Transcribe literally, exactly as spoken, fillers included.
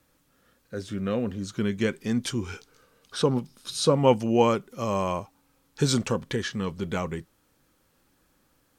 as you know, and he's going to get into some of, some of what uh, his interpretation of the Tao Te